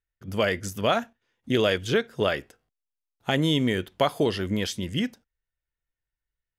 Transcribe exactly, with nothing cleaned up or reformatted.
два икс два и LifeJack Lite. Они имеют похожий внешний вид,